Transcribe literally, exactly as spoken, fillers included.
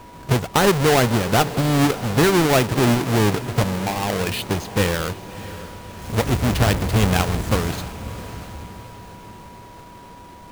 Because I have no idea. That bee very likely would demolish this bear if we tried to tame that one first.